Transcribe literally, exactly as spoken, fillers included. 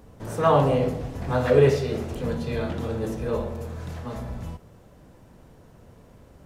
素直になんか嬉しい気持ちがあるんですけど、まあ、